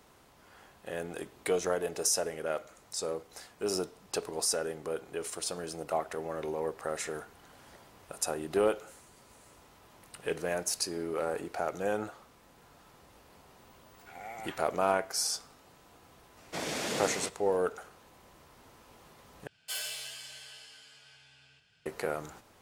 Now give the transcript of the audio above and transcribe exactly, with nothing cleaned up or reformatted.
and it goes right into setting it up. So this is a typical setting, but if for some reason the doctor wanted a lower pressure, that's how you do it. Advance to uh, E PAP min, E PAP max, pressure support. Like, um,